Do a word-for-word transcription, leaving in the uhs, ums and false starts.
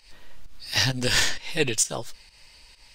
and the head itself